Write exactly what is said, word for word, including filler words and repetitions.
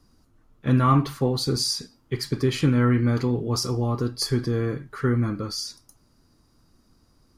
An Armed Forces Expeditionary Medal was awarded to the crew members.